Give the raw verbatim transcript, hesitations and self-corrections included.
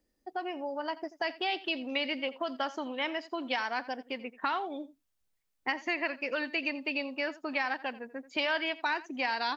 तो कभी वो वाला किस्सा किया है कि मेरी देखो दस उंगलियां मैं इसको ग्यारह करके दिखाऊं, ऐसे करके उल्टी गिनती गिन के उसको ग्यारह कर देते, छह और ये पांच ग्यारह।